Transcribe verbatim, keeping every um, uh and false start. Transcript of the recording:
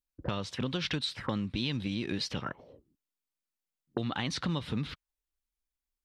Der Podcast wird unterstützt von B M W Österreich. Um eins Komma fünf